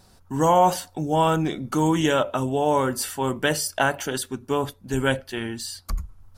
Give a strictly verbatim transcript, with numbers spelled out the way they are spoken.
Roth won Goya Awards for Best Actress with both directors.